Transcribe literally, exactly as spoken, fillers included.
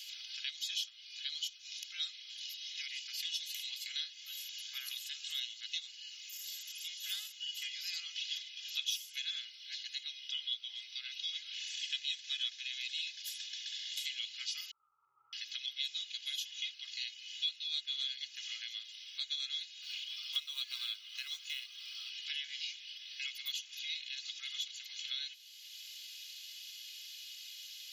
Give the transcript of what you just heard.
Tenemos eso, tenemos un plan de orientación socioemocional para los centros educativos. Un plan que ayude a los niños a superar el que tenga un trauma con, con el COVID y también para prevenir en los casos que estamos viendo que puede surgir, porque ¿cuándo va a acabar este problema? ¿Va a acabar hoy? ¿Cuándo va a acabar? Tenemos que prevenir lo que va a surgir en estos problemas socioemocionales.